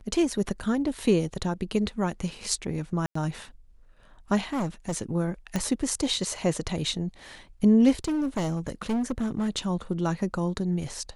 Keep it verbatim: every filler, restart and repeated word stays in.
It is with a kind of fear that I begin to write the history of my life. I have, as it were, a superstitious hesitation in lifting the veil that clings about my childhood like a golden mist.